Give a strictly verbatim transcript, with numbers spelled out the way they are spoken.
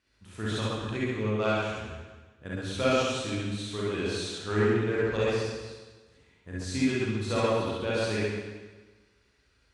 for some particular lecture, and the special students for this hurried to their places and seated themselves as best they